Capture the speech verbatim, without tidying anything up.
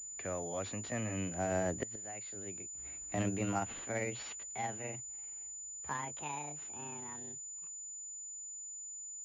Carl Washington, and uh, this is actually going to be my first ever podcast, and I'm